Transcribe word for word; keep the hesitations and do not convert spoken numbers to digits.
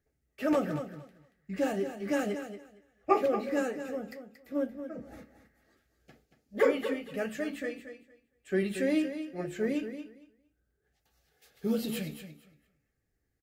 Come on, come on, come on. You got it, you got it. Come on, you got it. Come on, come on, come on. Treat, treat. You got a treat, treat. Treaty, treat. You want a treat? Who wants a treat?